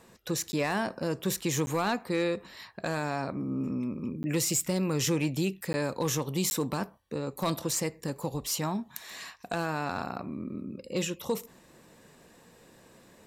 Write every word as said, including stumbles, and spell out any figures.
tout ce qu'il y a, euh, tout ce que je vois que euh, le système juridique euh, aujourd'hui se bat euh, contre cette corruption. Euh, et je trouve